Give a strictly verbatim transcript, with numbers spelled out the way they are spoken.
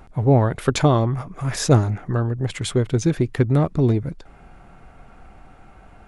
"A warrant for Tom, my son," murmured Mister Swift, as if he could not believe it.